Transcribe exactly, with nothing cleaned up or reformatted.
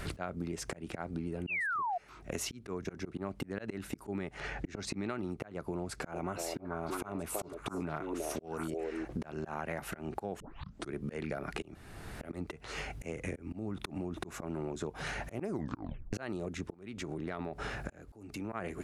e scaricabili dal nostro eh, sito Giorgio Pinotti della Delphi, come Giorgi Meloni in Italia conosca la massima fama e fortuna fuori dall'area francofona belga, ma che veramente è, è molto molto famoso. E noi Sani oggi pomeriggio vogliamo eh, continuare